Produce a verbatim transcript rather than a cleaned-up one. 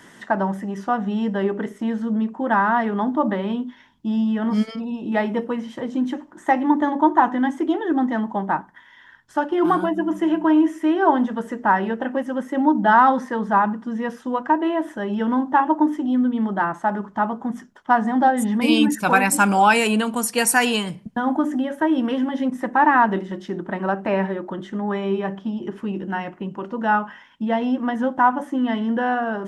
cada um seguir sua vida, eu preciso me curar, eu não tô bem, e eu não Hum, sei, e aí depois a gente segue mantendo contato, e nós seguimos mantendo contato. Só que uma coisa é você ah, reconhecer onde você está, e outra coisa é você mudar os seus hábitos e a sua cabeça. E eu não estava conseguindo me mudar, sabe? Eu estava fazendo as sim, mesmas estava coisas, nessa noia e não conseguia sair. não conseguia sair, mesmo a gente separado. Ele já tinha ido para a Inglaterra, eu continuei aqui, eu fui na época em Portugal, e aí, mas eu estava assim, ainda